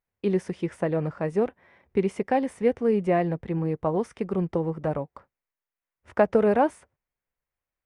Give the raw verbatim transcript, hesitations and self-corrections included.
или сухих соленых озер пересекали светлые идеально прямые полоски грунтовых дорог. В который раз